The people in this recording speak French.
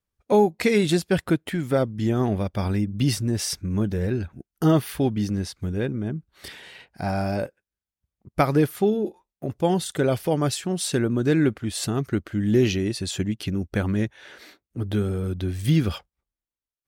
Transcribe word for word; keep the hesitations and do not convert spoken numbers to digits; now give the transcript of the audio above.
Ok, j'espère que tu vas bien. On va parler business model, info business model même. Euh, par défaut, on pense que la formation, c'est le modèle le plus simple, le plus léger. C'est celui qui nous permet de, de vivre